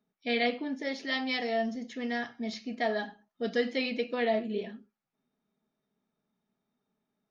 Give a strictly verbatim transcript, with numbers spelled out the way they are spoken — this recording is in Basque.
Eraikuntza islamiar garrantzitsuena meskita da, otoitz egiteko erabilia.